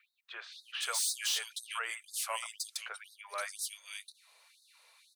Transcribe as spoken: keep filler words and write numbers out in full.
just show it's great talking because you like